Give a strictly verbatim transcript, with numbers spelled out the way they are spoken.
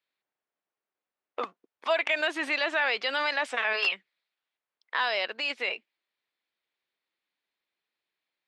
Porque no sé si la sabe, yo no me la sabía. A ver, dice,